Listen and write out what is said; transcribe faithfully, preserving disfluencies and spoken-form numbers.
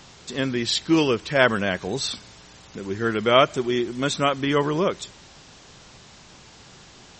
in the School of Tabernacles that we heard about that we must not be overlooked.